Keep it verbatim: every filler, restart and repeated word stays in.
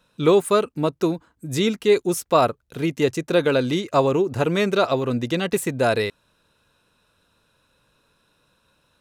Loafer ಮತ್ತು zeal K ಉಸ್ ಪಾರ್ ರೀತಿಯ ಚಿತ್ರಗಳಲ್ಲಿ ಅವರು ಧರ್ಮೇಂದ್ರ ಅವರೊಂದಿಗೆ ನಟಿಸಿದ್ದಾರೆ.